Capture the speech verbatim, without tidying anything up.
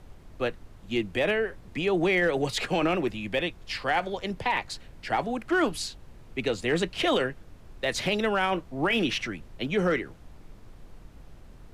but you'd better be aware of what's going on with you. You better travel in packs, travel with groups, because there's a killer that's hanging around Rainy Street, and you heard it